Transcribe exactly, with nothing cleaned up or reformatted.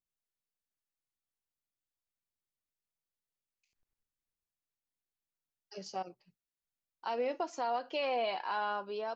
Exacto. A mí me pasaba que había